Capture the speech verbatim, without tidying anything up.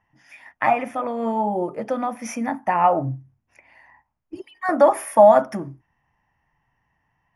Aí ele falou: "Eu tô na oficina tal", e me mandou foto.